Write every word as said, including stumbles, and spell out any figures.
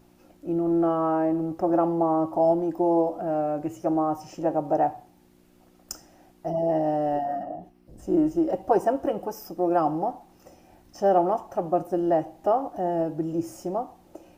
in un, in un programma comico eh, che si chiama Sicilia Cabaret. Eh, sì, sì. E poi sempre in questo programma c'era un'altra barzelletta eh, bellissima